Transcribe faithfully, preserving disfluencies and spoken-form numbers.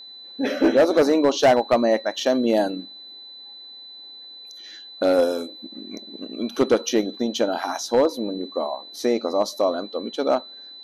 Ugye azok az ingosságok, amelyeknek semmilyen ö, kötöttségük nincsen a házhoz, mondjuk a szék, az asztal, nem tudom micsoda,